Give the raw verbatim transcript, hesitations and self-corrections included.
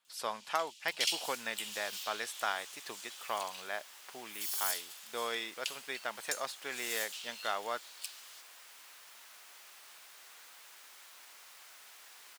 สองเท่าให้แก่ผู้คนในดินแดนปาเลสไตน์ที่ถูกยึดครองและผู้ลี้ภัยโดยรัฐมนตรีต่างประเทศออสเตรเลียยังกล่าวว่า